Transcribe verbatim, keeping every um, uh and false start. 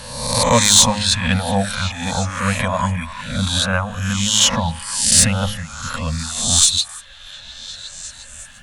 Body and soul has been altered of regular hunger, and was now a million strong, seeing nothing but clothed horses.